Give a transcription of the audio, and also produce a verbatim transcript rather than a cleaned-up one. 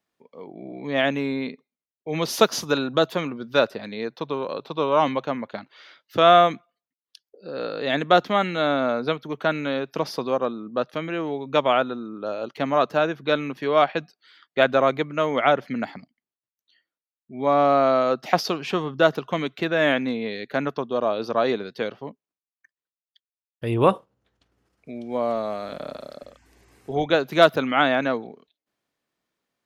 ويعني ومستقصد البات فاميلي بالذات، يعني تضرب تضرب وراهم مكان مكان. ف يعني باتمان زي ما تقول كان يترصد ورا البات فاميلي وقضى على الكاميرات هذه، فقال إنه في واحد قاعد يراقبنا وعارف من إحنا. وتحصل شوف بداية الكوميك كذا يعني كان يطرد وراء إسرائيل إذا تعرفوا. أيوة. و... وهو تقاتل معاه يعني، أو